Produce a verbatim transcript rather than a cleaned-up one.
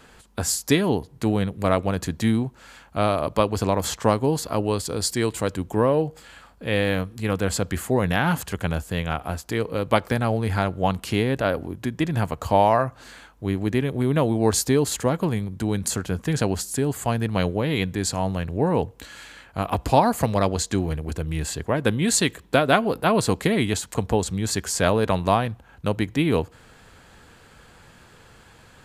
uh, still doing what I wanted to do, uh, but with a lot of struggles. I was uh, still trying to grow. Uh, you know, there's a before and after kind of thing. I, I still uh, back then I only had one kid. I we didn't have a car. We we didn't we you know we were still struggling doing certain things. I was still finding my way in this online world. Uh, apart from what I was doing with the music, right? The music, that that was that was okay. Just compose music, sell it online, no big deal.